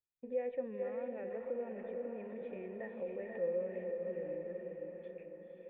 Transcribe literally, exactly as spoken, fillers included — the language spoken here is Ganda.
Byakyo mu mawanga agasoba mu kikumi mu kyenda okwetooloola ensi yonna.